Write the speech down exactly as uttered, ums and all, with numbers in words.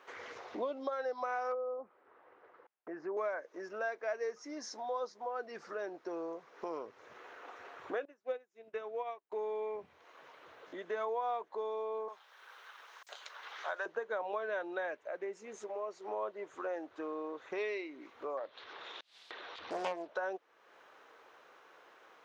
Good morning, Maru. Is what? It's like I dey see small, small different too. Hmm. When this person in the walk, oh, in the walk, oh, I dey take a morning and night. I dey see small, small different too. Hey, God. Mm, thank